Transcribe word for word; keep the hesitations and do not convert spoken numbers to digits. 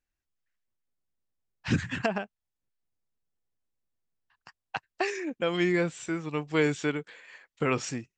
No me digas eso, no puede ser, pero sí.